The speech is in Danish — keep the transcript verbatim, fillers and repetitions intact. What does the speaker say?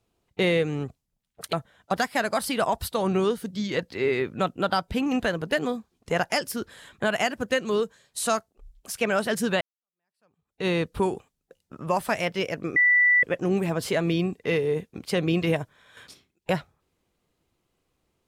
Øhm, og, og der kan jeg da godt se, at der opstår noget, fordi at, øh, når, når der er penge indblandet på den måde, det er der altid, men når der er det på den måde, så skal man også altid være øh, på, hvorfor er det, at nogen vil have mig til at mene, øh, til at mene det her. Ja.